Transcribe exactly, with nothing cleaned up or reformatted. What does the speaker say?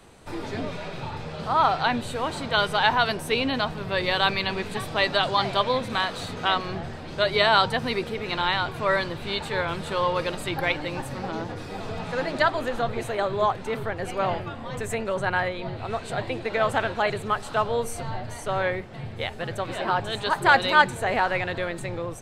Oh, I'm sure she does. I haven't seen enough of her yet. I mean, we've just played that one doubles match. Um, but yeah, I'll definitely be keeping an eye out for her in the future. I'm sure we're going to see great things from her. Because I think doubles is obviously a lot different as well to singles, and I, I'm not sure. I think the girls haven't played as much doubles, so yeah. But it's obviously yeah, hard, to, hard, hard, hard to say how they're going to do in singles.